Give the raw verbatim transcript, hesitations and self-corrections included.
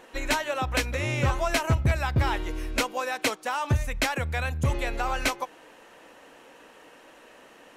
Yo la aprendí. No podía roncar en la calle, no podía chocharme. Sicarios que eran chuki andaban locos.